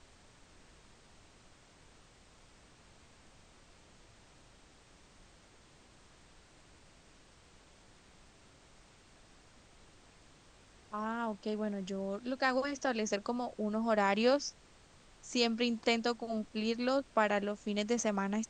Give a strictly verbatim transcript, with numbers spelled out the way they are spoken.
Ah, ok, bueno, yo lo que hago es establecer como unos horarios, siempre intento cumplirlos para los fines de semana